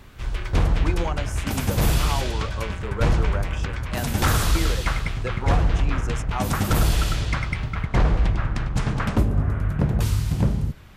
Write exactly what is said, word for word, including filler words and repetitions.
We want to see the power of the resurrection and the Spirit that brought Jesus out to us.